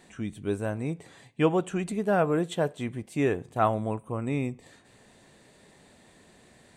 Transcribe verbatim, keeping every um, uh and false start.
توییت بزنید یا با توییتی که درباره چت جی پی تی تعامل کنید